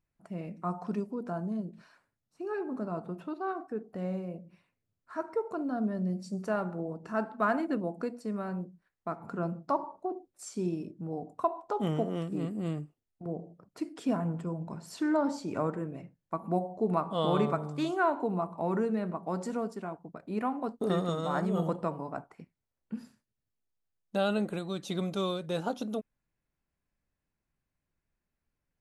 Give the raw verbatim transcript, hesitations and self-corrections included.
네. 아, 그리고 나는 생각해보니까 나도 초등학교 때 학교 끝나면은 진짜 뭐 다 많이들 먹겠지만 막 그런 떡꼬치, 뭐 응, 응, 컵떡볶이, 응, 응. 뭐 특히 안 좋은 거 슬러시 여름에 막 먹고 막 머리 막 어, 띵하고 막 얼음에 막 어질어질하고 막 이런 응, 것들 좀 많이 응, 응. 먹었던 것 같아. 나는 그리고 지금도 내 사촌